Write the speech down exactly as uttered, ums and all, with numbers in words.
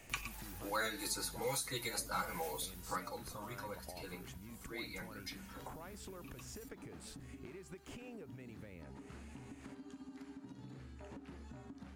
Whale is the most against animals. Frank also recollects killing three younger children. Chrysler Pacificus. It is the king of minivan.